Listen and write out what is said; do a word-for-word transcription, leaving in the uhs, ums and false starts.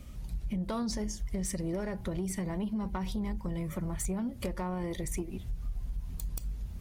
Entonces, el servidor actualiza la misma página con la información que acaba de recibir.